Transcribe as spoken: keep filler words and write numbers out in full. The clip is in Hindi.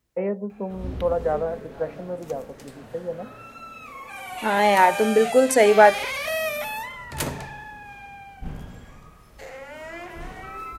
ये तो तुम थोड़ा ज़्यादा डिप्रेशन में भी जा सकती थी, सही है ना? हाँ यार तुम बिल्कुल सही बात